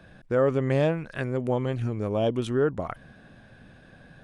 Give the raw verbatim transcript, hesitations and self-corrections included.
There are the man and the woman whom the lad was reared by.